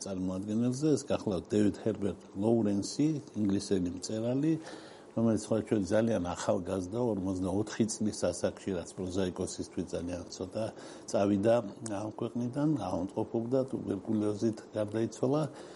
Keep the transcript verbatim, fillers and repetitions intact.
წარმოადგენელზე, ეს გახლავთ დევიდ ჰერბერტ ლოურენსი, ინგლისელი მწერალი, რომელიც სხვა ჩვენ ძალიან ახალგაზრდა ორმოცდაოთხი წლის ასაკში, რაც პროზაიკოსისთვის ძალიან ცოტა წავიდა ამ ქვეყნიდან, აუნტყოფობდა, ტუბერკულოზით გარდაიცვალა.